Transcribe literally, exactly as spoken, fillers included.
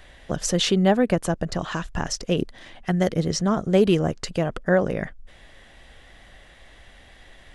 Olive says she never gets up until half past eight, and that it is not ladylike to get up earlier.